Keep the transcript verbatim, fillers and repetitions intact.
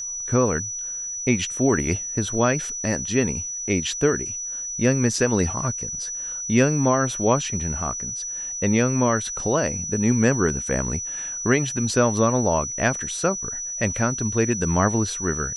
colored, aged forty, his wife, Aunt Jenny, aged thirty, young Miss Emily Hawkins, young Morris Washington Hawkins, and young Morris Clay, the new member of the family, ranged themselves on a log after supper and contemplated the marvelous river